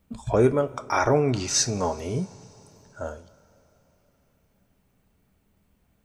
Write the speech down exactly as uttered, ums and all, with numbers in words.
хоёр мянга арван девять оны